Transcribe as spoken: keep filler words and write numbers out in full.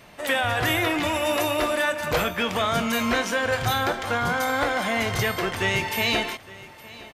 प्यारी मूरत भगवान नजर आता है जब देखें